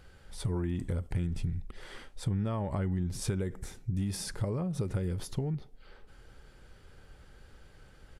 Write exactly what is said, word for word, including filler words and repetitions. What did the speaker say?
sorry, uh, painting. So now I will select this color that I have stored.